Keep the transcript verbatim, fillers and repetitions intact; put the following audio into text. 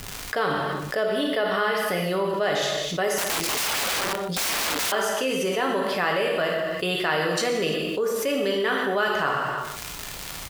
कम कभी कभार संयोगवश बस बस के जिला मुख्यालय पर एक आयोजन में उससे मिलना हुआ था।